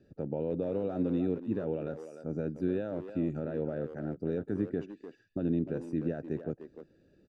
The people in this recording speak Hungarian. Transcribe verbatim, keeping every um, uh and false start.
a bal oldalról. Andoni Iraola lesz az edzője, aki a Rayo Vallecánától érkezik, és nagyon impresszív játékot